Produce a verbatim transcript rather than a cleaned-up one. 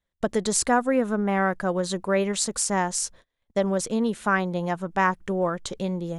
but the discovery of America was a greater success than was any finding of a back door to India.